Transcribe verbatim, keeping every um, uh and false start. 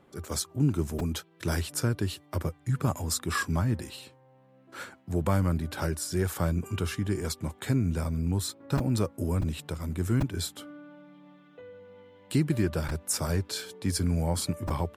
etwas ungewohnt, gleichzeitig aber überaus geschmeidig. Wobei man die teils sehr feinen Unterschiede erst noch kennenlernen muss, da unser Ohr nicht daran gewöhnt ist. Gebe dir daher Zeit, diese Nuancen überhaupt